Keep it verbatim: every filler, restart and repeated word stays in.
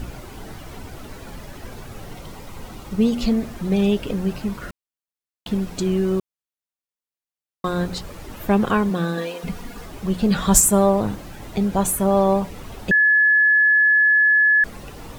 We can make and we can, can do what we want from our mind. We can hustle and bustle.